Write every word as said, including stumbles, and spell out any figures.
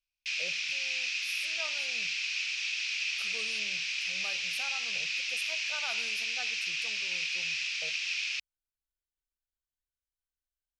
없으면은 그거는 정말 '이 사람은 어떻게 살까?'라는 생각이 들 정도로 좀 없